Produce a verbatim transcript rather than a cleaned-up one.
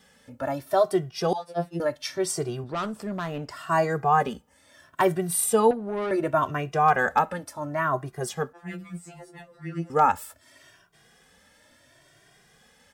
but I felt a jolt of electricity run through my entire body. I've been so worried about my daughter up until now because her pregnancy has been really rough.